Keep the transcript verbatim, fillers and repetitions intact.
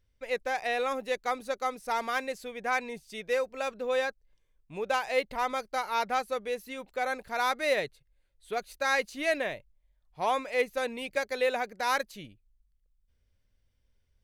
एतय अयलहुँ जे कमसँ कम सामान्य सुविधा निश्चिते उपलब्ध होयत, मुदा एहिठामक तँ आधासँ बेसी उपकरण खराबे अछि, स्वच्छता अछिहे नहि। हम एहिसँ नीकक लेल हकदार छी।